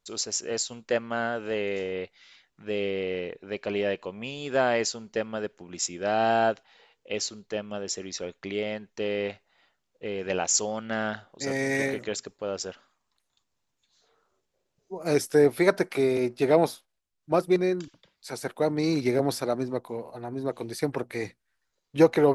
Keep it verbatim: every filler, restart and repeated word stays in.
Entonces es un tema de, de, de calidad de comida, es un tema de publicidad, es un tema de servicio al cliente, eh, de la zona. O sea, ¿tú qué Eh, crees que puede hacer? este, fíjate que llegamos, más bien él se acercó a mí y llegamos a la misma, co- a la misma condición porque yo que lo